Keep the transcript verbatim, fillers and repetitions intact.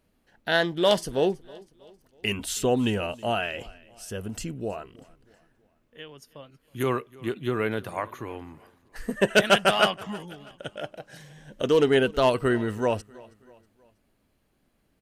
And last of all, Insomnia I seventy-one. It was fun. You're you're, you're in a dark room. In a dark room. I don't want to be in a dark room with Ross.